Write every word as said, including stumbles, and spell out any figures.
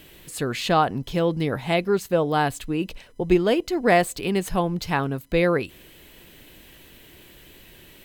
Officer shot and killed near Hagersville last week will be laid to rest in his hometown of Barrie.